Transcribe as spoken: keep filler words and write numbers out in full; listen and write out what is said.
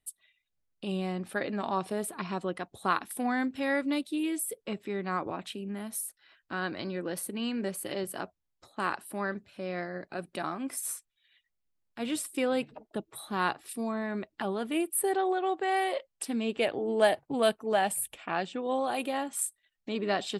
And for in the office, I have like a platform pair of Nikes. If you're not watching this um, and you're listening, this is a platform pair of Dunks. I just feel like the platform elevates it a little bit to make it le- look less casual, I guess. Maybe that's just